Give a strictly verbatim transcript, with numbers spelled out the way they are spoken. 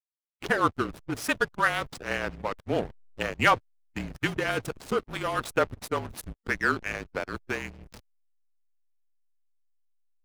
characters, specific raps, and much more. And yup, these doodads certainly are stepping stones to bigger and better things.